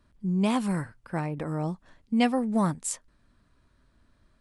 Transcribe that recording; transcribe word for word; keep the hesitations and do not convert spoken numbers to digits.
"Never!" cried Earl. "Never once."